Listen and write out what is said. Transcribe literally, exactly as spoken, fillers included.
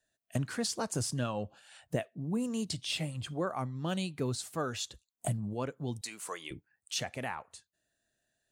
And Chris lets us know that we need to change where our money goes first and what it will do for you. Check it out.